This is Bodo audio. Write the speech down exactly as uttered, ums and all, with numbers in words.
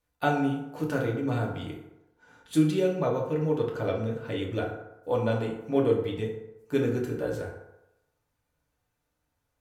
आंनि खुथारै निमाहा बियो। जुदि आं माबाफोर मदद खालामनो हायोब्ला अन्नानै मदद बिनो गोनो गोथो दाजा।